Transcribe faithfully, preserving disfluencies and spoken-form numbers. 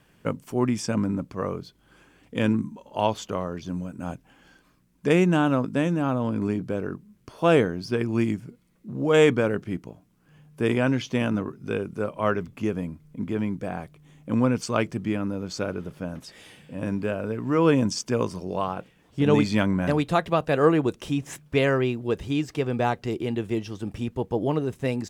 forty-some in the pros and all-stars and whatnot. They not, they not only leave better players, they leave way better people. They understand the, the, the art of giving and giving back and what it's like to be on the other side of the fence. And uh, it really instills a lot you in know, these we, young men. And we talked about that earlier with Keith Berry, with he's given back to individuals and people. But one of the things